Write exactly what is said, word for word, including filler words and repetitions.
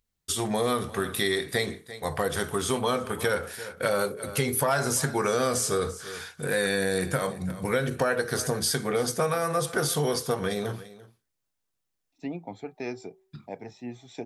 humanos, porque tem uma parte de recursos humanos, porque ah, quem faz a segurança, é, então, grande parte da questão de segurança está nas pessoas também, né? Sim, com certeza. É preciso